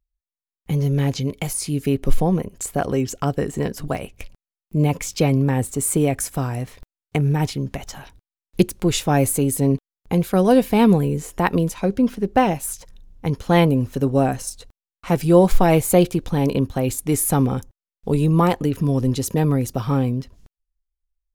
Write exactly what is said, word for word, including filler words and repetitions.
And imagine S U V performance that leaves others in its wake. Next-gen Mazda C X five. Imagine better. It's bushfire season, and for a lot of families, that means hoping for the best and planning for the worst. Have your fire safety plan in place this summer, or you might leave more than just memories behind.